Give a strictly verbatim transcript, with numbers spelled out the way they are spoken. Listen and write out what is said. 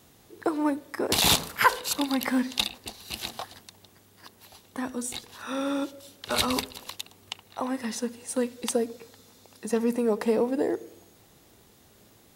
Oh my god. Oh my god. That was... Oh. Oh my gosh, look, he's like, he's like, is everything okay over there?